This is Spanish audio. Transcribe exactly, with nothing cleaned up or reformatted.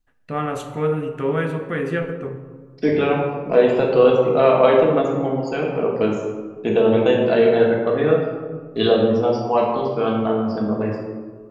todas las cosas y todo eso, pues, ¿cierto? Sí, claro, ahí está todo esto. Ah, ahorita es más como un museo, pero pues literalmente hay, hay, hay recorridos y las mismas cuartos te van anunciando la historia.